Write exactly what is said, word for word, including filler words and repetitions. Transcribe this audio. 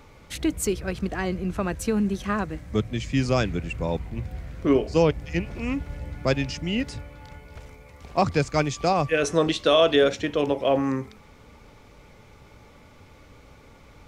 stütze ich euch mit allen Informationen, die ich habe. Wird nicht viel sein, würde ich behaupten. Jo. So, hier hinten bei den Schmied. Ach, der ist gar nicht da. Der ist noch nicht da, der steht doch noch am...